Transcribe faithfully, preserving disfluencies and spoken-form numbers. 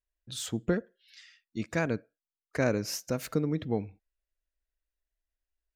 Super. E cara, cara, tá ficando muito bom.